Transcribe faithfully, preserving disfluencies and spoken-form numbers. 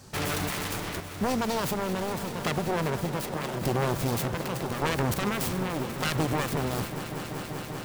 Bienvenidos y bienvenidos a este capítulo novecientos cuarenta y nueve de Ciencia Podcast, que te voy a contar más una de las